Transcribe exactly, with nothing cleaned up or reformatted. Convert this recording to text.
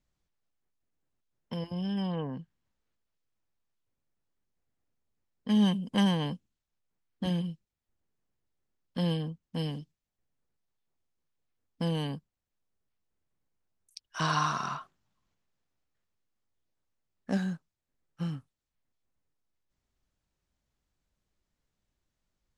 うん。うん。うん。うん。うん。うん。うん。ああ。うん。うん。